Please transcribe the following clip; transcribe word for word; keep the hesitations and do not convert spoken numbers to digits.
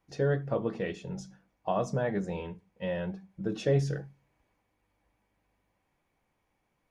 satiric publications Oz Magazine and The Chaser.